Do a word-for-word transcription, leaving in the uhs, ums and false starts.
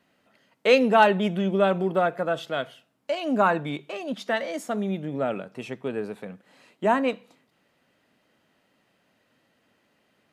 En galbi duygular burada arkadaşlar. En galbi, en içten, en samimi duygularla. Teşekkür ederiz efendim. Yani